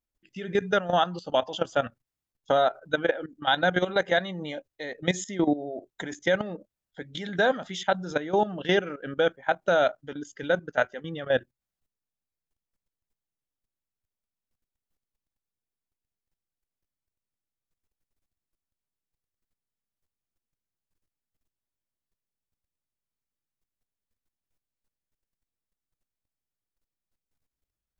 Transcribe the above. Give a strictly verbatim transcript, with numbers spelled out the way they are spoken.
كتير جدا وهو عنده سبعتاشر سنه. فده معناه بيقول لك يعني ان ميسي وكريستيانو في الجيل ده مفيش حد زيهم غير امبابي، حتى بالسكيلات بتاعت يمين يامال.